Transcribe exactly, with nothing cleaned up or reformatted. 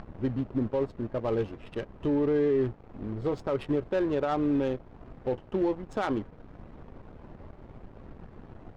wybitnym polskim kawalerzyście, który został śmiertelnie ranny pod Tułowicami.